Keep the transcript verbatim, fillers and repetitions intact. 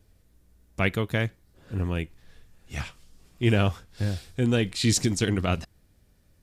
bike okay? And I'm like, yeah, you know, yeah. And like, she's concerned about that.